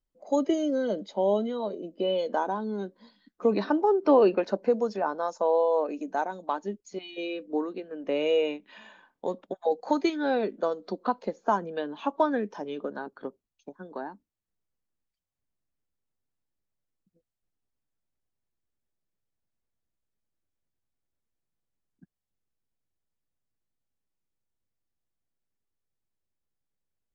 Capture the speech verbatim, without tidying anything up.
코딩은 전혀 이게 나랑은 그러게 한 번도 이걸 접해보질 않아서 이게 나랑 맞을지 모르겠는데, 어, 어, 코딩을 넌 독학했어? 아니면 학원을 다니거나 그렇게 한 거야?